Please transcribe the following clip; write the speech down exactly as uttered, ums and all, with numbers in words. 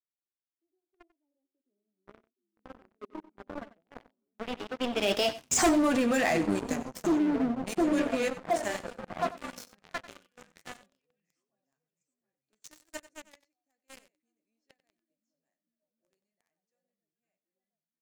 국민들에게 선물임을 알고 있다는 것. 미국을 위해 봉사하는